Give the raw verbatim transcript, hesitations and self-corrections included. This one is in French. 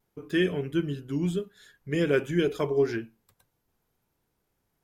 Votée en deux mille douze, mais elle a dû être abrogée.